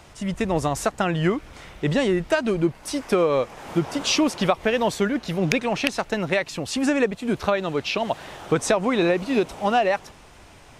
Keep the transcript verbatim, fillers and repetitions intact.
activité dans un certain lieu, eh bien, il y a des tas de, de, petites, euh, de petites choses qu'il va repérer dans ce lieu qui vont déclencher certaines réactions. Si vous avez l'habitude de travailler dans votre chambre, votre cerveau il a l'habitude d'être en alerte